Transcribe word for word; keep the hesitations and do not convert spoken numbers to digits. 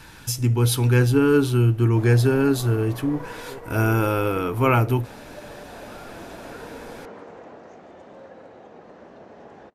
C'est des boissons gazeuses, de l'eau gazeuse et tout. Euh, voilà, donc